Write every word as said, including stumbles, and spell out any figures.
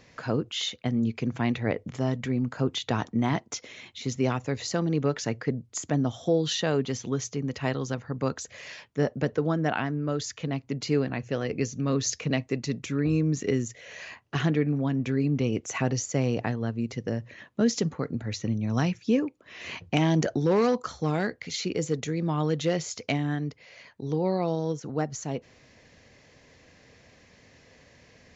coach, and you can find her at the dream coach dot net. She's the author of so many books. I could spend the whole show just listing the titles of her books. The, but the one that I'm most connected to, and I feel like is most connected to dreams, is one hundred and one Dream Dates, How to Say I Love You to the Most Important Person in Your Life, You. And Laurel Clark, she is a dreamologist, and Laurel's website